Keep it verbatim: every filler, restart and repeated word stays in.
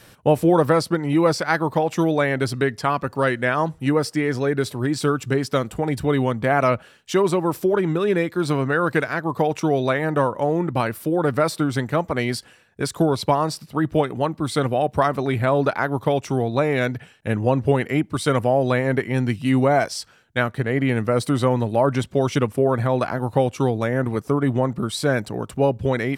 Well, foreign investment in U S agricultural land is a big topic right now. U S D A's latest research, based on twenty twenty-one data, shows over forty million acres of American agricultural land are owned by foreign investors and companies. This corresponds to three point one percent of all privately held agricultural land and one point eight percent of all land in the U S Now, Canadian investors own the largest portion of foreign-held agricultural land with thirty-one percent, or twelve point eight